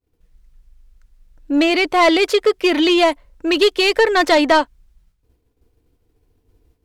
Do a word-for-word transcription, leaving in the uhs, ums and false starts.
मेरे थैले च इक किरली ऐ। मिगी केह् करना चाहिदा?